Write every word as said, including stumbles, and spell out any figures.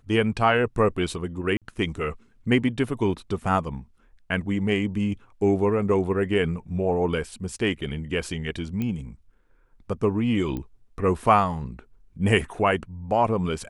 The entire purpose of a great thinker may be difficult to fathom, and we may be over and over again more or less mistaken in guessing at his meaning. But the real, profound, nay, quite bottomless